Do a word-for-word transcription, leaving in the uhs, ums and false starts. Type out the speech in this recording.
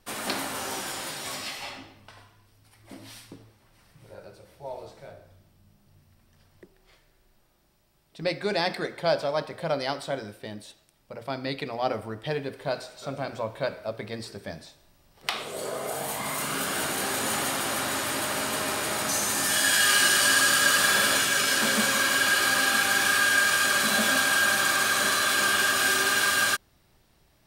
That's a flawless cut. To make good, accurate cuts, I like to cut on the outside of the fence. But if I'm making a lot of repetitive cuts, sometimes I'll cut up against the fence.